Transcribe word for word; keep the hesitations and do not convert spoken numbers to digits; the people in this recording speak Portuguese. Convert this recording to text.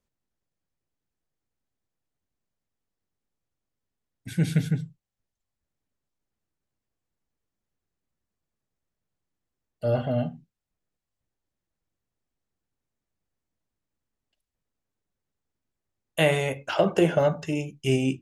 Aham. É, Hunter x Hunter e